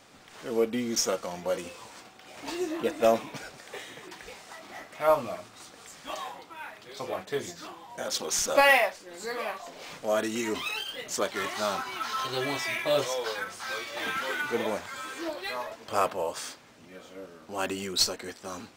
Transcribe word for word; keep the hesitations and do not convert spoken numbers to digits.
Hey, what do you suck on, buddy? Your thumb? Hell no. Suck on titties. That's what's up. Why do you suck your thumb? Because I want some puss. Good one. Pop off. Yes, sir. Why do you suck your thumb?